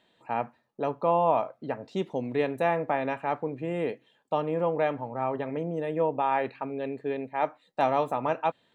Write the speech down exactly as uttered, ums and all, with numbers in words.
ครับแล้วก็อย่างที่ผมเรียนแจ้งไปนะครับคุณพี่ตอนนี้โรงแรมของเรายังไม่มีนโยบายทำเงินคืนครับแต่เราสามารถอัป